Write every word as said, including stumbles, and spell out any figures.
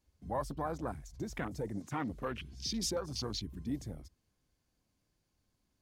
While supplies last. Discount taken at time of purchase. See sales associate for details.